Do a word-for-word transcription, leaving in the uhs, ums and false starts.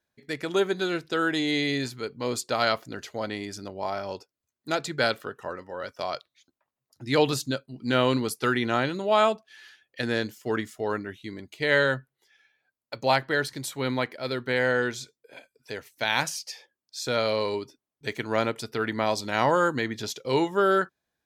They can live into their thirties, but most die off in their twenties in the wild. Not too bad for a carnivore, I thought. The oldest no- known was thirty-nine in the wild, and then forty-four under human care. Black bears can swim like other bears. They're fast, so they can run up to thirty miles an hour, maybe just over.